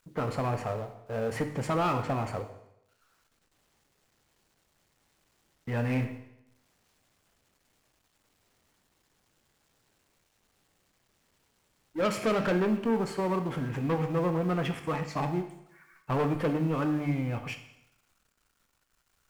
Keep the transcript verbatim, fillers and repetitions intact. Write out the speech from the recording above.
ستة أو سبعة سبعة آه ستة سبعة أو سبعة سبعة. يعني إيه؟ يا اسطى أنا كلمته، بس هو برضه في في دماغه في دماغه. المهم أنا شفت واحد صاحبي هو بيكلمني وقال لي أخش